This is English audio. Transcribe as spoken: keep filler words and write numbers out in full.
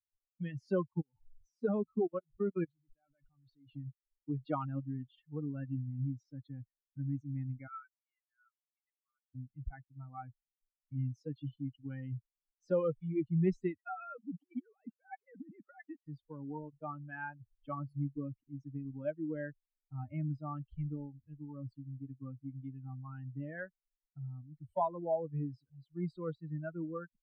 I mean, it's so cool. So cool. What a privilege to get to have that conversation with John Eldredge. What a legend, man. He's such a, an amazing man of God and, uh, and impacted my life in such a huge way. So if you if you missed it, uh, we give you life back. Everyday Practices for a World Gone Mad. John's new book is available everywhere. Uh, Amazon, Kindle, everywhere else you can get a book. You can get it online there. Um, you can follow all of his, his resources and other work